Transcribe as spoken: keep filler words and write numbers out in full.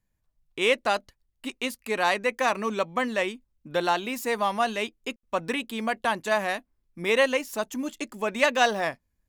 ਇਹ ਤੱਥ ਕਿ ਇਸ ਕਿਰਾਏ ਦੇ ਘਰ ਨੂੰ ਲੱਭਣ ਲਈ ਦਲਾਲੀ ਸੇਵਾਵਾਂ ਲਈ ਇੱਕ ਪੱਧਰੀ ਕੀਮਤ ਢਾਂਚਾ ਹੈ, ਮੇਰੇ ਲਈ ਸੱਚਮੁੱਚ ਇੱਕ ਵਧੀਆ ਗੱਲ ਹੈ।